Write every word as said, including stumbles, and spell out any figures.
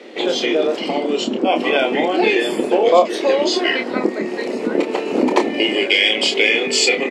See the tallest. Oh, yeah, one. Beaver Dam stands seven.